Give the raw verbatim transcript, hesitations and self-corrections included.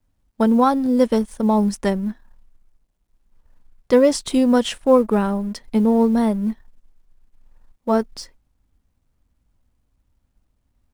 when one liveth amongst them. There is too much foreground in all men. What